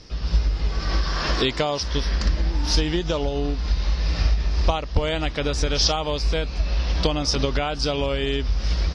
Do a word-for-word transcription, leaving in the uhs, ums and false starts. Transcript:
I kao što se i videlo u par poena kada se rešavao set, to nam se događalo i